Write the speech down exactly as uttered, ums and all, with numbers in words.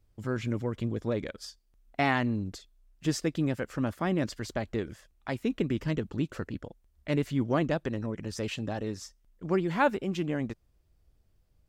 version of working with Legos. And just thinking of it from a finance perspective, I think can be kind of bleak for people. And if you wind up in an organization that is, where you have engineering